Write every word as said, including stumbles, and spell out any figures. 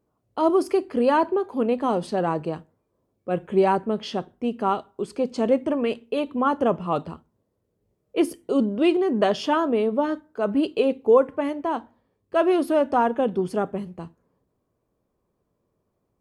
अब उसके क्रियात्मक होने का अवसर आ गया, पर क्रियात्मक शक्ति का उसके चरित्र में एकमात्र भाव था। इस उद्विग्न दशा में वह कभी एक कोट पहनता, कभी उसे उतार कर दूसरा पहनता।